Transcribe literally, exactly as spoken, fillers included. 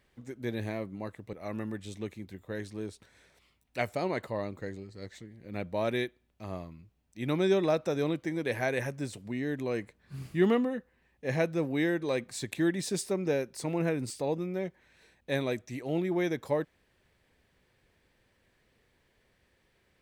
didn't have Marketplace. I remember just looking through Craigslist. I found my car on Craigslist actually, and I bought it. Um, you know, me dio lata. The only thing that it had, it had this weird like. You remember? It had the weird like security system that someone had installed in there, and like the only way the car.